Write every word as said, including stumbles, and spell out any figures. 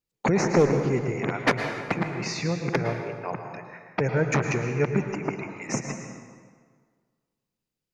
Questo richiedeva quindi più missioni per ogni notte per raggiungere gli obiettivi richiesti.